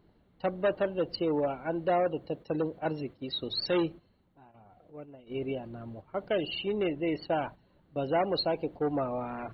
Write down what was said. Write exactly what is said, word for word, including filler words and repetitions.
tabbatar da cewa an dawo da tattalin arziki sosai a wannan area namu. Hakan shine zai sa ba za mu sake komawa